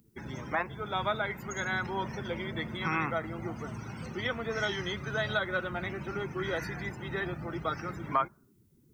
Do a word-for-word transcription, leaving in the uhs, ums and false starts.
मैंने जो लावा लाइट्स वगैरह हैं वो अक्सर लगी हुई देखी हैं गाड़ियों के ऊपर, तो ये मुझे जरा यूनिक डिजाइन लग रहा था। मैंने कहा चलो कोई ऐसी चीज की जाए जो थोड़ी बाकियों से